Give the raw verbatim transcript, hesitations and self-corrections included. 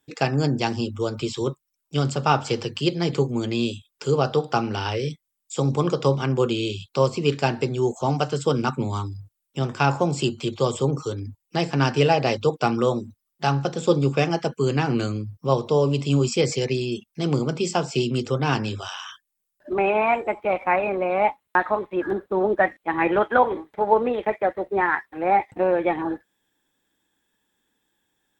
การเงินอย่างหีบด่วนที่สุดย้อนสภาพเศรษฐกิจในทุกมื้อนี้ถือว่าตกต่ำหลายส่งผลกระทบอันบ่ดีต่อชีวิตการเป็นอยู่ของประชาชนนักหน่วงย้อนค่าครองชีพที่ต่อสูงขึ้นในขณะที่รายได้ตกต่ำลงดังประชาชนอยู่แขวงอัตตปือนางหนึ่งเว้าต่อวิทยุเอเชียเสรีในมื้อวันที่ยี่สิบสี่มิถุนายนนี้ว่าแม่นก็แก้ไขแหละค่าครองชีพมันสูงก็อยากให้ลดลงผู้บ่มีเขาเจ้าทุกข์ยากแหละเอออย่าง